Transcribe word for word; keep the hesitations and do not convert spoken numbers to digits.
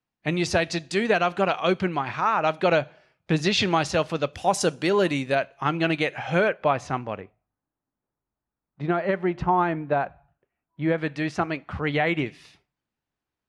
And you say, to do that, I've got to open my heart. I've got to position myself for the possibility that I'm going to get hurt by somebody. You know, every time that you ever do something creative,